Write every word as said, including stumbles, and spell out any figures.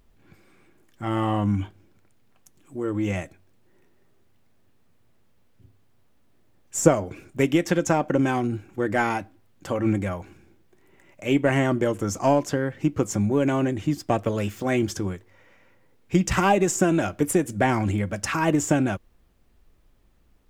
Um, where are we at? So they get to the top of the mountain where God told him to go. Abraham built this altar. He put some wood on it. He's about to lay flames to it. He tied his son up. It says bound here, but tied his son up.